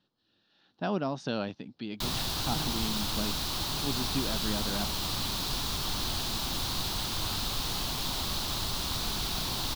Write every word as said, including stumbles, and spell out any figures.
That would also, I think, be a good possibly, like, we'll just do every other episode.